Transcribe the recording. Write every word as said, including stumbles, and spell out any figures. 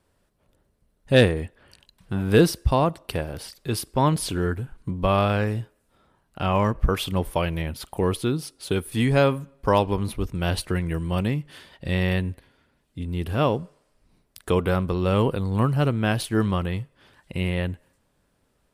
Hey, this podcast is sponsored by our personal finance courses. So if you have problems with mastering your money and you need help, go down below and learn how to master your money and